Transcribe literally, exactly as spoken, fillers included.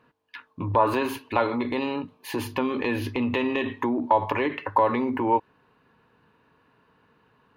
Buzz's plugin system is intended to operate according to a